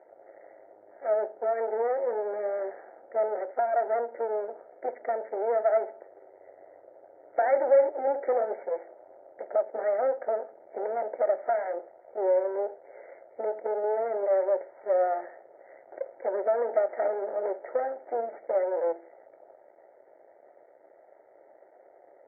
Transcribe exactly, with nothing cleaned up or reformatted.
I was born here, and uh, then my father went to this country. He arrived, by the way, in Colombia, because my uncle, and he had a farm here, and he, and he came here, and there was, uh, there was only that time, only twelve Jewish families.